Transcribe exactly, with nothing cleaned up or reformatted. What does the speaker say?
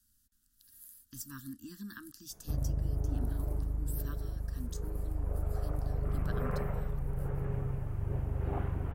Es waren ehrenamtlich Tätige, die im Hauptberuf Pfarrer, Kantoren, Buchhändler oder Beamte waren.